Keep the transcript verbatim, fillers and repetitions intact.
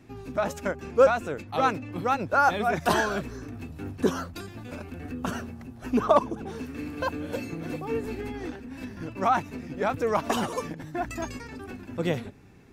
Faster, faster, run, run. Run. No. What is he doing? Run, you have to run. Okay.